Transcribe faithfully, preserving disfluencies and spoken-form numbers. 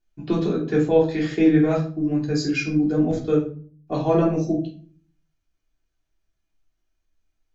دو تا اتفاق که خیلی وقت بود منتظرشون بودم افتاد و حالمو خوب